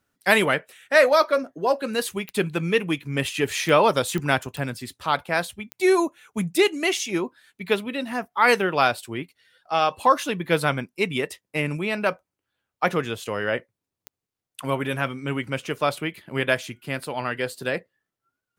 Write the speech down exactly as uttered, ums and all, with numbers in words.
Anyway, hey, welcome, welcome this week to the Midweek Mischief Show of the Supernatural Tendencies podcast. We do, we did miss you because we didn't have either last week, uh, partially because I'm an idiot, and we end up, I told you the story, right? Well, we didn't have a Midweek Mischief last week, and we had to actually cancel on our guest today.